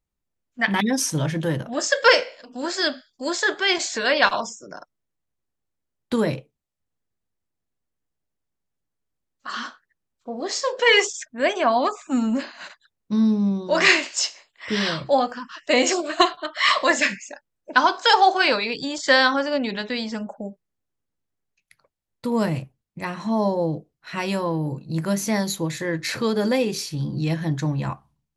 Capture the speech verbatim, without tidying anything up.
那男人死了是对的。不是被不是不是被蛇咬死的对，啊，不是被蛇咬死的，我感嗯，觉，对，我靠，等一下，我想一下，然后最后会有一个医生，然后这个女的对医生哭，对，然后还有一个线索是车的类型也很重要。